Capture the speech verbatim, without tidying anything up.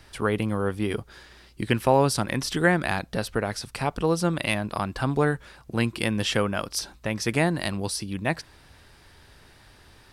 rating or review. You can follow us on Instagram at Desperate Acts of Capitalism and on Tumblr, link in the show notes. Thanks again, and we'll see you next